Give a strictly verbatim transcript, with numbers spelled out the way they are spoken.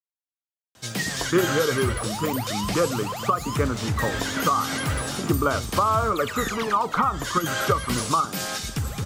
His meditator contains some deadly psychic energy called Psi. He can blast fire, electricity, and all kinds of crazy stuff from his mind.